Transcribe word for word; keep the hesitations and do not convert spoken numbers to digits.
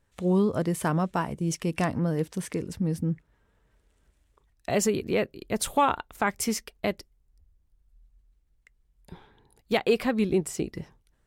brud og det samarbejde, I skal i gang med efter skilsmissen? Altså, jeg, jeg tror faktisk, at jeg ikke har vildt indse det.